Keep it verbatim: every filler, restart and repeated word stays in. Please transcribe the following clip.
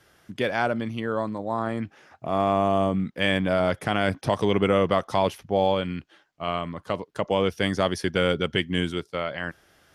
get Adam in here on the line um, and uh, kind of talk a little bit about college football and um, a couple couple other things. Obviously, the the big news with uh, Aaron